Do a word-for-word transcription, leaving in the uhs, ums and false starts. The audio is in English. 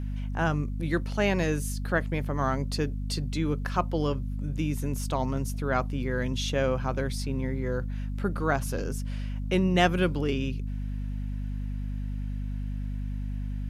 Um, your plan is, correct me if I'm wrong, to to do a couple of these installments throughout the year and show how their senior year progresses. Inevitably,